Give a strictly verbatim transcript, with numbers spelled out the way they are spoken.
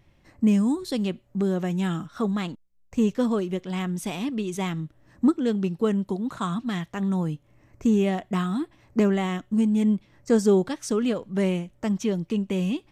Nếu doanh nghiệp vừa và nhỏ không mạnh, thì cơ hội việc làm sẽ bị giảm, mức lương bình quân cũng khó mà tăng nổi. Thì đó đều là nguyên nhân cho dù các số liệu về tăng trưởng kinh tế